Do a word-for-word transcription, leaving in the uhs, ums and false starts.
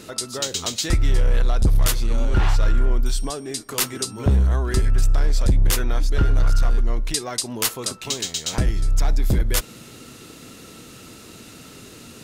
Like a grape. I'm checking your ass like the first of the month. So you want the smoke, nigga, come get a blunt. I'm ready to stain, so you better not spend it. My chopper gon' kick like a motherfucker plant. Hey, Tati feel better.